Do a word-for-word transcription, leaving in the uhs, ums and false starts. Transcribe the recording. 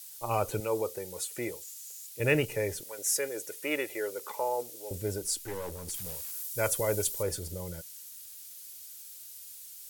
uh, to know what they must feel. In any case, when sin is defeated here, the calm will visit Spira once more. That's why this place is known as